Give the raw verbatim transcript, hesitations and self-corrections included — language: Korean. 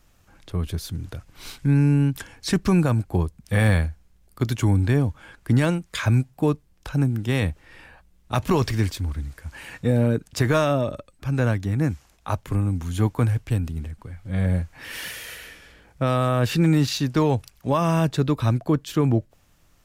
적어주셨습니다. 음, 슬픈 감꽃. 예, 그것도 좋은데요. 그냥 감꽃 하는 게 앞으로 어떻게 될지 모르니까. 예, 제가 판단하기에는 앞으로는 무조건 해피엔딩이 될 거예요. 예. 아, 신은희 씨도 와 저도 감꽃으로 목